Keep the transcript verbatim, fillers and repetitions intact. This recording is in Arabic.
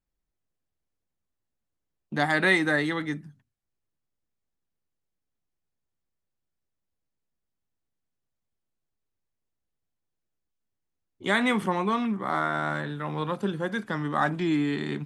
ده رايق، ده هيعجبك جدا. يعني في رمضان بيبقى الرمضانات اللي فاتت كان بيبقى عندي